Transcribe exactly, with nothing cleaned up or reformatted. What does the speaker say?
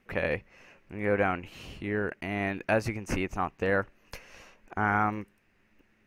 Okay, I'm gonna go down here, and as you can see, it's not there. Um,